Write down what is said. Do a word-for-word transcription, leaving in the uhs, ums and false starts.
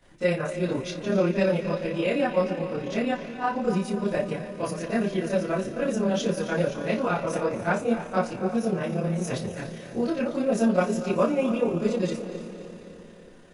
Zenit Nastavio da uči. Želeo li pevanje kod Pregierija, kontrapunkt kod Ričerija, a kompoziciju kod Vertija. osmog septembra hiljadu sedamsto dvadeset prve zamonašio se u Franjevačkom redu, a osam godina kasnije papskim ukazom najmilovanim sveštenika. U tom trenutku imao je samo dvadeset tri godine i bio ubeđen da će